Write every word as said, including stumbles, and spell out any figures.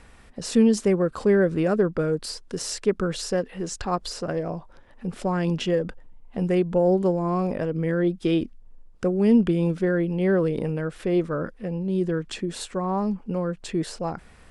As soon as they were clear of the other boats, the skipper set his topsail and flying jib, and they bowled along at a merry gait, the wind being very nearly in their favor, and neither too strong nor too slack.